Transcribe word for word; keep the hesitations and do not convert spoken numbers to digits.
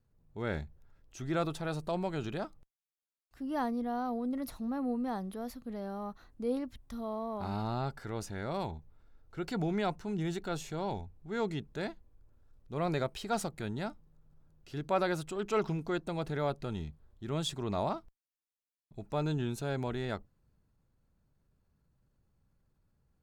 왜? 죽이라도 차려서 떠먹여주랴? 그게 아니라 오늘은 정말 몸이 안 좋아서 그래요. 내일부터. 아, 그러세요? 그렇게 몸이 아프면 니네 집 가서 쉬어. 왜 여기 있대? 너랑 내가 피가 섞였냐? 길바닥에서 쫄쫄 굶고 있던 거 데려왔더니 이런 식으로 나와? 오빠는 윤서의 머리에 약